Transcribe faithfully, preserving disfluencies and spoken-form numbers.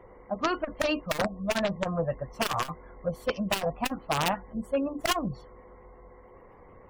A group of people, one of them with a guitar, was sitting by the campfire and singing songs.